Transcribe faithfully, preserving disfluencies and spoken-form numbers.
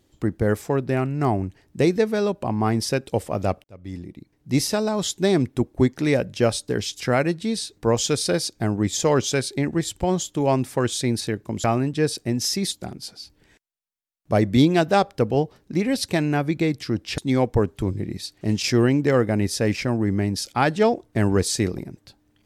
prepare for the unknown, they develop a mindset of adaptability. This allows them to quickly adjust their strategies, processes, and resources in response to unforeseen circumstances, challenges, and circumstances. By being adaptable, leaders can navigate through new opportunities, ensuring the organization remains agile and resilient.